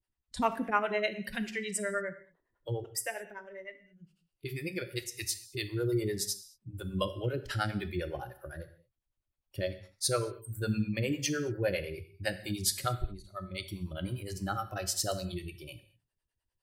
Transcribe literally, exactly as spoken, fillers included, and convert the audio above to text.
talk about it, and countries are oh. upset about it. And if you think of it, it's, it's, it really is the what a time to be alive, right? Okay, so the major way that these companies are making money is not by selling you the game.